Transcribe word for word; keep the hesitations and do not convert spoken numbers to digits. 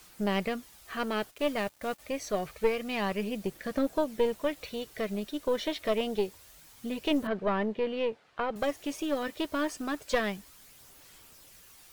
Madam, हम आपके laptop के सॉफ्टवेयर में आ रही दिक्कतों को बिल्कुल ठीक करने की कोशिश करेंगे, लेकिन भगवान के लिए आप बस किसी और के पास मत जाएं।